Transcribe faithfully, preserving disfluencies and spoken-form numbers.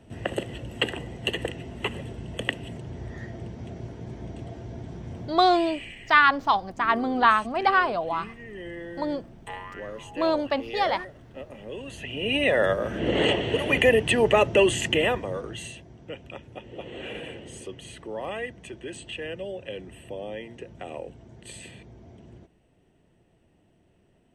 มึงจานสองจานมึงล้างไม่ได้เหรอวะมึงมือมึงเป็นเหี้ยแหละ Who's here? What are we gonna do about those scammers? Subscribe to this channel and find out.